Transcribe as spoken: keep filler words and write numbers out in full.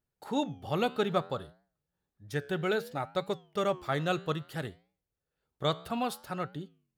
ଖୁବ ଭଲ କରିବା ପରେ ଯେତେବେଳେ ସ୍ନାତକୋତ୍ତର ଫାଇନାଲ ପରୀକ୍ଷାରେ ପ୍ରଥମ ସ୍ଥାନଟି